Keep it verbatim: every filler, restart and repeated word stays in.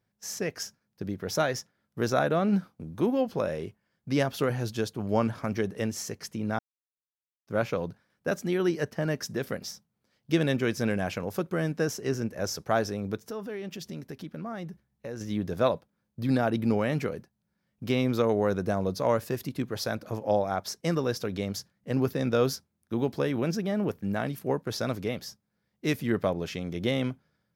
six to be precise, reside on Google Play. The App Store has just one hundred sixty-nine threshold. That's nearly a ten x difference. Given Android's international footprint, this isn't as surprising, but still very interesting to keep in mind as you develop. Do not ignore Android. Games are where the downloads are. fifty-two percent of all apps in the list are games, and within those, Google Play wins again with ninety-four percent of games. If you're publishing a game,